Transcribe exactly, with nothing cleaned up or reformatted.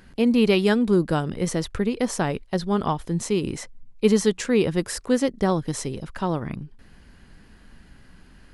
Indeed, a young blue gum is as pretty a sight as one often sees. It is a tree of exquisite delicacy of coloring.